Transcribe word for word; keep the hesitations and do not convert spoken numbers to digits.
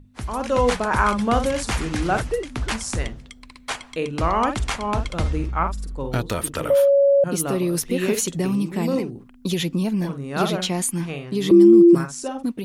Although by our mother's reluctant consent, a large part of the obstacles От авторов. Истории успеха всегда уникальны. Ежедневно, ежечасно, ежеминутно мы